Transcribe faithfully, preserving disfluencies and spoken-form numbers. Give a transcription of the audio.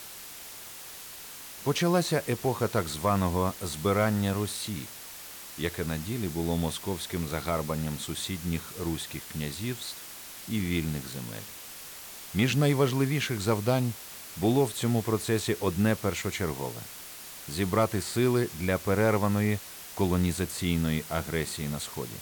Почалася епоха так званого «збирання Русі», яке на ділі було московським загарбанням сусідніх руських князівств і вільних земель. Між найважливіших завдань було в цьому процесі одне першочергове – зібрати сили для перерваної колонізаційної агресії на Сході.